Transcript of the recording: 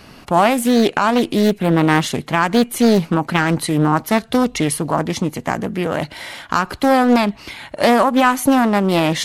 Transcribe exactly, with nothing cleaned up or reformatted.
poeziji, ali i prema našoj tradiciji, Mokranjcu i Mozartu, čije su godišnjice tada bile aktuelne. E, objasnio nam je